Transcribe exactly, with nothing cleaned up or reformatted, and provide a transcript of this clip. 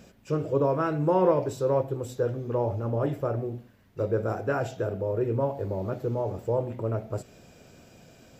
چون خداوند ما را به صراط مستقیم راهنمایی فرمود و به وعده‌اش درباره ما امامت ما وفا می‌کند. پس